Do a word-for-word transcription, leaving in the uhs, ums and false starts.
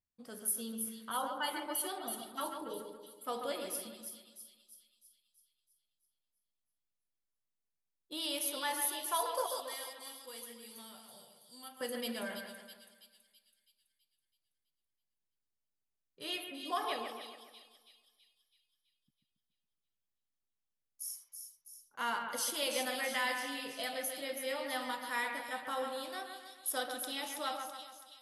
assim, algo mais emocionante. Faltou, faltou isso. Isso, mas assim, faltou, né? Alguma coisa ali, uma, uma coisa melhor. E morreu. Ah, chega, na verdade, ela escreveu, né, uma carta para Paulina, só que quem achou a